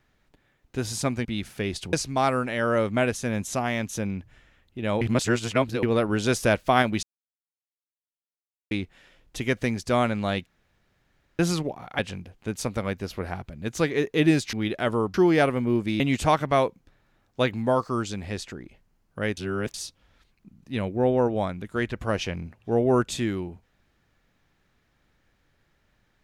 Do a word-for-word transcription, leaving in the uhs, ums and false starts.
This is something to be faced with. This modern era of medicine and science, and, you know, there's just no people that resist that. Fine, we to get things done, and, like, this is why I imagined that something like this would happen. It's like, it, it is we'd ever truly out of a movie, and you talk about, like, markers in history, right? There it's, you know, World War One, the Great Depression, World War Two,